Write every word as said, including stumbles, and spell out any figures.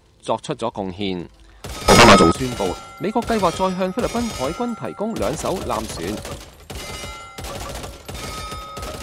作出咗貢獻。奧巴馬仲宣布，美國計劃再向菲律賓海軍提供兩艘艦船。